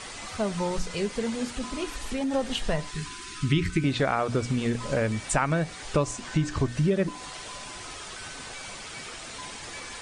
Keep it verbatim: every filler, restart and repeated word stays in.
was das Elternhaus betrifft, früher oder später. Wichtig ist ja auch, dass wir ähm, zusammen das diskutieren.